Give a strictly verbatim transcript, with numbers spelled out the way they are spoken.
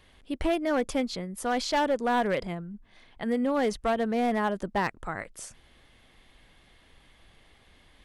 He paid no attention, so I shouted louder at him, and the noise brought a man out of the back parts.